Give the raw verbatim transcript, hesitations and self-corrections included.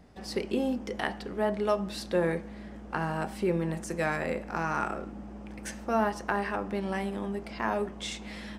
To eat at Red Lobster uh, a few minutes ago, uh, except for that I have been laying on the couch